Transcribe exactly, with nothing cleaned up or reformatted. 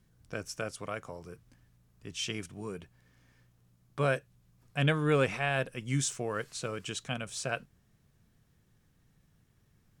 That's that's what I called it. It's shaved wood. But I never really had a use for it, so it just kind of sat